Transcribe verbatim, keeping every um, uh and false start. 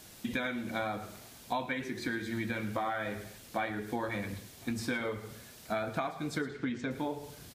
You've done uh, all basic serves are going to be done by by your forehand, and so uh, topspin serve is pretty simple.